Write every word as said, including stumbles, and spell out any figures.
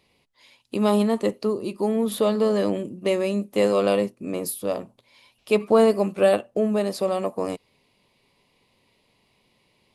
Imagínate tú, y con un sueldo de, un, de veinte dólares mensual, ¿qué puede comprar un venezolano con eso?